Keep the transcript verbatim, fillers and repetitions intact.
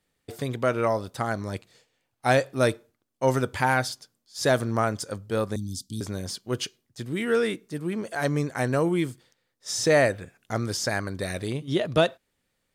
think about it all the time. Like I like over the past seven months of building this business, which did we really, did we, I mean, I know we've said I'm the salmon daddy. Yeah, but